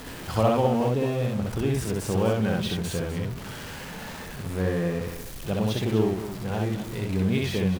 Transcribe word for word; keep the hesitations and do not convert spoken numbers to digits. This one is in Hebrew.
יכול לעבור מאוד מטריס וצורם לאנשים מסוימים. ולמרות שכאילו נראה לי הגיוני שהם